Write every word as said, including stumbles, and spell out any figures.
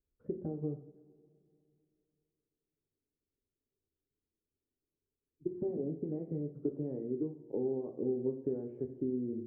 que estava diferente, né, que a gente nunca tenha ido, ou, ou você acha que